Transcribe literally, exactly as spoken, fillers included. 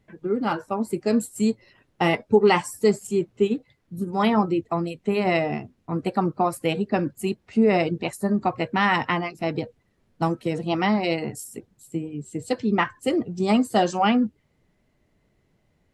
deux, dans le fond, c'est comme si euh, pour la société, du moins, on, dé, on était euh, on était comme considéré comme, tu sais, plus euh, une personne complètement analphabète. Donc, euh, vraiment, euh, c'est, c'est, c'est ça. Puis Martine vient se joindre